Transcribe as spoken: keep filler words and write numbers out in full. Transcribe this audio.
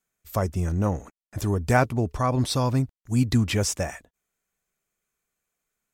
fight the unknown. And through adaptable problem solving, we do just that.